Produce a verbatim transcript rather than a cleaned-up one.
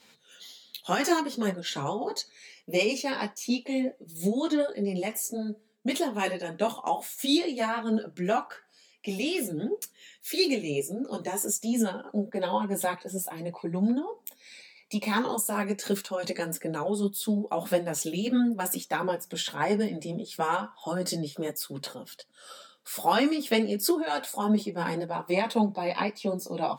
Heute habe ich mal geschaut, welcher Artikel wurde in den letzten, mittlerweile dann doch auch vier Jahren Blog gelesen, viel gelesen, und das ist dieser, und genauer gesagt, es ist eine Kolumne. Die Kernaussage trifft heute ganz genauso zu, auch wenn das Leben, was ich damals beschreibe, in dem ich war, heute nicht mehr zutrifft. Freue mich, wenn ihr zuhört, freue mich über eine Bewertung bei iTunes oder auch